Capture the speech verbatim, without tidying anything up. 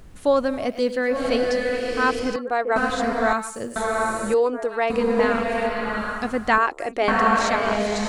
For them at their very feet, half hidden by rubbish and grasses, yawned the ragged mouth of a dark abandoned shaft.